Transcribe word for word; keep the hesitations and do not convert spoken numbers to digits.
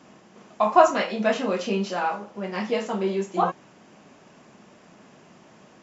of course my impression will change lah when I hear somebody use Tinder